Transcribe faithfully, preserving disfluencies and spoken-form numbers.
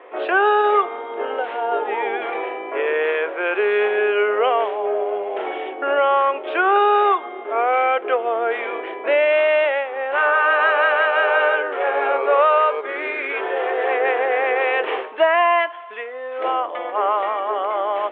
to love you if it is wrong, wrong to adore you, then I'd rather be dead than live on.